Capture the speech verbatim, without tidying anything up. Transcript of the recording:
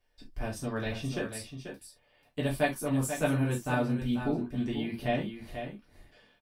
personal relationships. It affects almost seven hundred thousand people in the U K.